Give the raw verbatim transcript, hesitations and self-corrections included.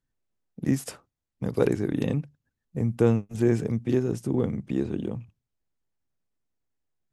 Listo, me parece bien. Entonces, ¿empiezas tú o empiezo yo?